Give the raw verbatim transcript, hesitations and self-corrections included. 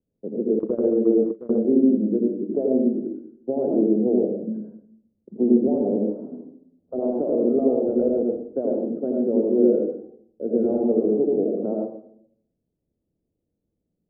But as I say, we're going to use the game slightly more. We won it, and I got as low as I've ever felt in twenty odd years as an owner of a football club.